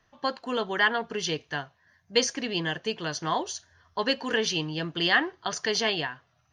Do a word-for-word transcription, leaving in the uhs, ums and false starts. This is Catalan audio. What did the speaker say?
pot col·laborar en el projecte, bé escrivint articles nous o bé corregint i ampliant els que ja hi ha.